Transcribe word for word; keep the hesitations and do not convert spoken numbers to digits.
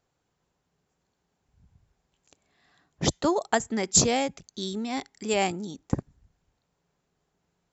что означает имя леонид